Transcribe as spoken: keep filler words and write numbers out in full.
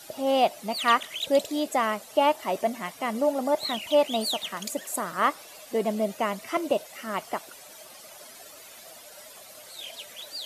เพศนะคะเพื่อที่จะแก้ไขปัญหาการล่วงละเมิดทางเพศในสถานศึกษาโดยดำเนินการขั้นเด็ดขาดกับ